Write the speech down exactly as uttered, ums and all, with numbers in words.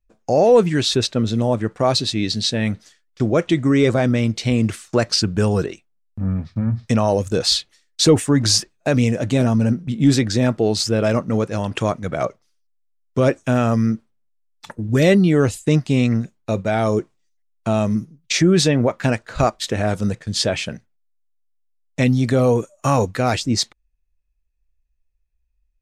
all of your systems and all of your processes and saying, to what degree have I maintained flexibility mm-hmm. in all of this? So for, ex I mean, again, I'm going to use examples that I don't know what the hell I'm talking about. But um, when you're thinking about um, choosing what kind of cups to have in the concession, and you go, oh gosh, these